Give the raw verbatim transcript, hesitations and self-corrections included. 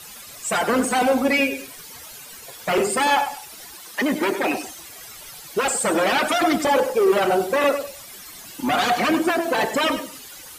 साधन सामुग्री, पैसा आणि वेतन या सगळ्याचा विचार केल्यानंतर मराठ्यांचं त्याच्या